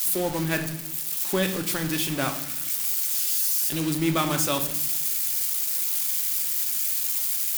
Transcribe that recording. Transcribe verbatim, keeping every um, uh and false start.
four of them had quit or transitioned out. And it was me by myself.